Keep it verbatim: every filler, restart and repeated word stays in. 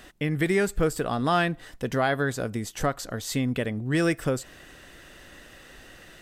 In videos posted online, the drivers of these trucks are seen getting really close.